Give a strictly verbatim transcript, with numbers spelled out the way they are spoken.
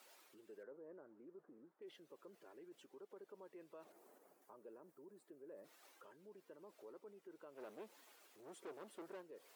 இந்த தடவை நான் லீவுக்கு ஹில் ஸ்டேஷன் பக்கம் தலை வச்சு கூட படுக்க மாட்டேன்பா. அங்கெல்லாம் டூரிஸ்டுங்களை கண்மூடித்தனமா கொலை பண்ணிட்டு இருக்காங்களாமே நியூஸ்ல எல்லாம் சொல்றாங்க.